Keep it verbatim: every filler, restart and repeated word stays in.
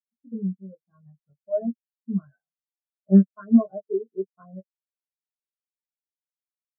keeping into account National Forest tomorrow. And a final update is final